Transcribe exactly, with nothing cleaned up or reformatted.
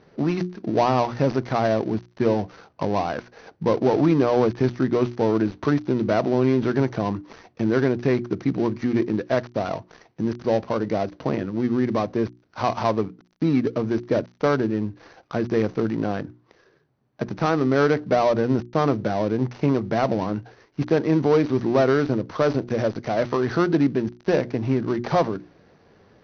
least while Hezekiah was still alive. But what we know as history goes forward is pretty soon the Babylonians are going to come, and they're going to take the people of Judah into exile. And this is all part of God's plan. And we read about this, how, how the seed of this got started in Isaiah thirty-nine. At the time of Merodach-Baladan, the son of Baladan, king of Babylon, he sent envoys with letters and a present to Hezekiah, for he heard that he'd been sick and he had recovered.